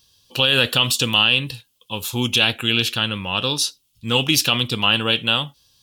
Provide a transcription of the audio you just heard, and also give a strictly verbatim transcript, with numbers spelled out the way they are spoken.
player that comes to mind of who Jack Grealish kind of models, nobody's coming to mind right now.